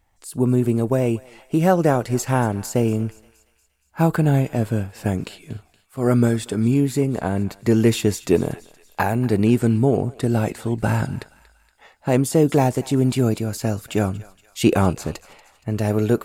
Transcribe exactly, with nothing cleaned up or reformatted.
were moving away, he held out his hand, saying, "How can I ever thank you for a most amusing and delicious dinner, and an even more delightful band?" "I am so glad that you enjoyed yourself, John," she answered, "and I will look